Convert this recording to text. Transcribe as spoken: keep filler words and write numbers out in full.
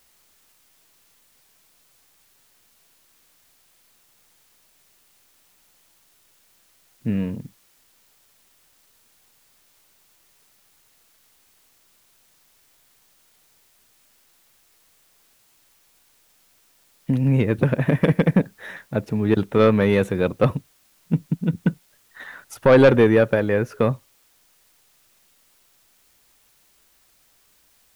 हम्म। ये तो है। अच्छा, मुझे लगता था मैं ही ऐसे करता हूँ। स्पॉइलर दे दिया पहले उसको।